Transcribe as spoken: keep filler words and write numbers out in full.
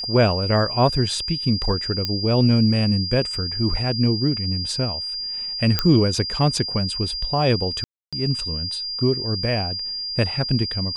well at our author's speaking portrait of a well-known man in Bedford who had no root in himself, and who, as a consequence, was pliable to the influence, good or bad, that happened to come across.